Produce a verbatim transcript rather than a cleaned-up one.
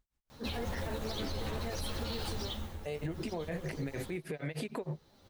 El último viaje que me fui fue a México